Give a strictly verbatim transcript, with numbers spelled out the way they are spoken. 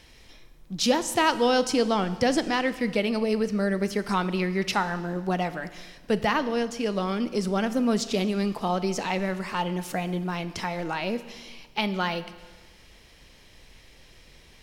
Just that loyalty alone, doesn't matter if you're getting away with murder with your comedy or your charm or whatever, but that loyalty alone is one of the most genuine qualities I've ever had in a friend in my entire life. And like,